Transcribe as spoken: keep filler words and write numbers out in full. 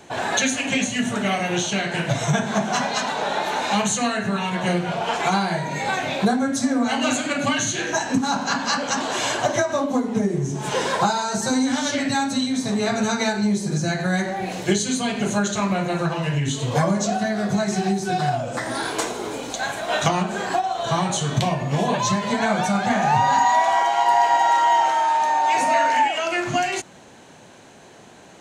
Just in case you forgot, I was checking. I'm sorry, Veronica. Alright. Number two. That wasn't the question? A couple quick things. Uh, so you haven't been down to Houston. You haven't hung out in Houston, is that correct? This is like the first time I've ever hung in Houston. And what's your favorite place in Houston now? Con concert pub. No. Check your notes, okay. Is there any other place?